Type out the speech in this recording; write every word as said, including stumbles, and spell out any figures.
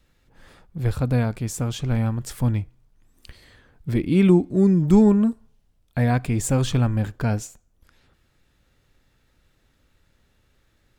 ואחד היה הקיסר של הים הצפוני. ואילו אונדון היה הקיסר של המרכז.